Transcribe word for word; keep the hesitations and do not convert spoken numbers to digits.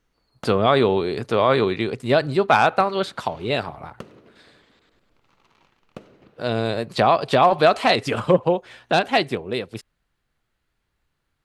总要有总要有这个，你要你就把它当做是考验好了。呃，只要只要不要太久，当然太久了也不行。